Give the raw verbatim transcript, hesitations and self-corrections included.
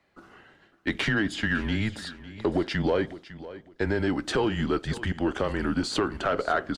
it curates to your needs of what you like, and then it would tell you that these people are coming or this certain type of act is